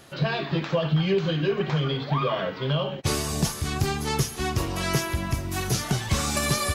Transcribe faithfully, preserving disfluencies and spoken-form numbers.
Tactics like you usually do between these two guys, you know?